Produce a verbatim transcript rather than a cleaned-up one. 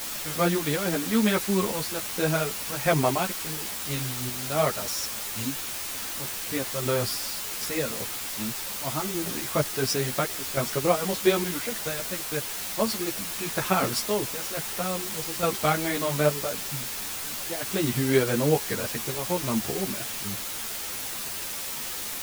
För vad gjorde jag i helgen? Jo, men jag for och släppte här på hemmamarken i lördags. Mm. Och petade lös Zero. Mm. Och han skötte sig ju faktiskt ganska bra. Jag måste be om ursäkt där. Jag tänkte, jag var så lite, lite halvstolt. Jag släppte han och så sen sprang jag i någon vända jäkla i huvudet över en åker där. Jag tänkte, vad håller han på med? Mm.